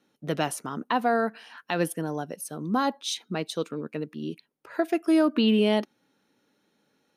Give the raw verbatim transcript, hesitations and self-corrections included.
the best mom ever. I was going to love it so much. My children were going to be perfectly obedient.